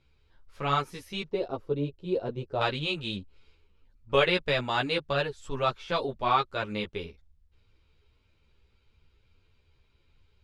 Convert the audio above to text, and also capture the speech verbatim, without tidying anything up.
फ्रांसीसी ते अफ्रीकी अधिकारियें गी बड़े पैमाने पर सुरक्षा उपाऽ करने पे।